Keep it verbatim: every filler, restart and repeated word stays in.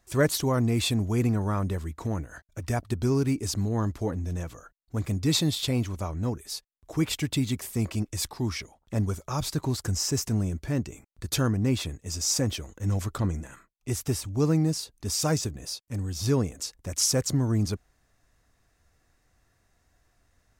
Threats to our nation waiting around every corner. Adaptability is more important than ever. When conditions change without notice, quick strategic thinking is crucial. And with obstacles consistently impending, determination is essential in overcoming them. It's this willingness, decisiveness, and resilience that sets Marines apart.